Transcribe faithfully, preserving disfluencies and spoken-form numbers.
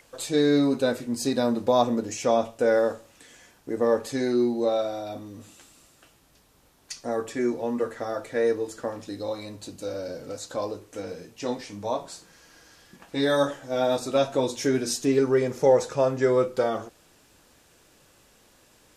Two, then if you can see down the bottom of the shot there, we have our two um, our two undercar cables currently going into the, let's call it the junction box here. Uh, so that goes through the steel reinforced conduit. Uh,